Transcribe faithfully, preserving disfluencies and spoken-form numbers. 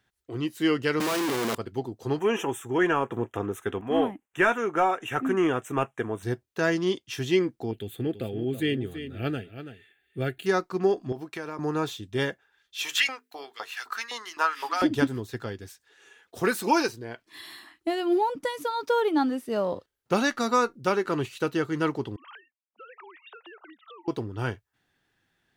鬼強ギャルマインドの中で僕この文章すごいなと思ったんですけども、はい、ギャルがひゃくにん集まっても絶対に主人公とその他大勢にはならない。脇役もモブキャラもなしで主人公がひゃくにんになるのがギャルの世界です。これすごいですね。いやでも本当にその通りなんですよ。誰かが誰かの引き立て役になることもこともない。